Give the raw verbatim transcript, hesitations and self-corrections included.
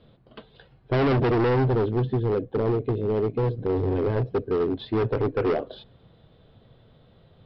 Fa un manteniment de les bústies electròniques genèriques dels delegats de prevenció territorials.